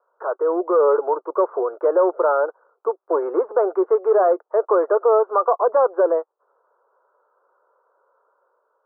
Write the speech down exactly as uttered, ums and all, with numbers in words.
खातें उगड म्हूण तुका फोन केल्या उपरांत तूं पयलींच बँकेचें गिरायक हें कळटकच म्हाका अजाप जालें.